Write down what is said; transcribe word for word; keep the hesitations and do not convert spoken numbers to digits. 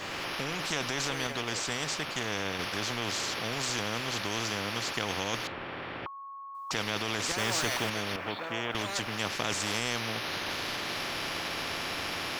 Um que é desde a minha adolescência, que é desde os meus onze anos, doze anos, que é o rock. Que é a minha adolescência como roqueiro, tive minha fase emo.